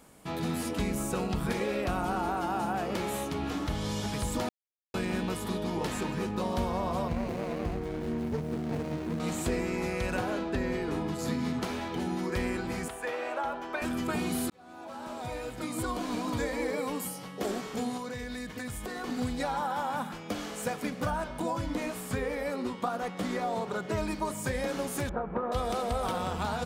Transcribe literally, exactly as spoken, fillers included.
Os que são reais, problemas tudo ao seu redor. Conhecer a Deus e por Ele ser aperfeiçoado. Pensam por Deus ou por Ele testemunhar, servem pra conhecê-lo, para que a obra dele você não seja vã.